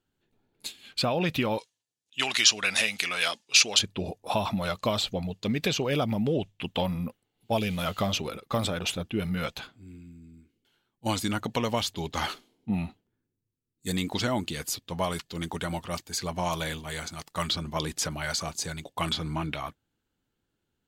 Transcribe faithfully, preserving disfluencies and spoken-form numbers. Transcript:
Sä olit jo julkisuuden henkilö ja suosittu hahmo ja kasvo, mutta miten sun elämä muuttui ton valinnan ja kansanedustajatyön myötä? Mm. On siinä aika paljon vastuuta. Mm. Ja niin kuin se onkin, että sut on valittu niin kuin demokraattisilla vaaleilla ja sä oot kansan valitsema ja saat siellä niin kuin kansan mandaat.